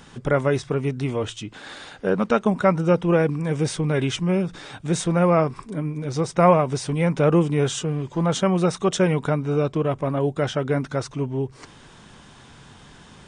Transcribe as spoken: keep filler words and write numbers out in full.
Prawa i Sprawiedliwości. No taką kandydaturę wysunęliśmy. Wysunęła, została wysunięta również ku naszemu zaskoczeniu kandydatura pana Łukasza Gędka z klubu